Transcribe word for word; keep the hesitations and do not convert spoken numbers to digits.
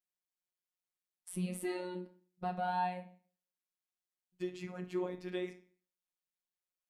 See you soon. Bye-bye. Did you enjoy today's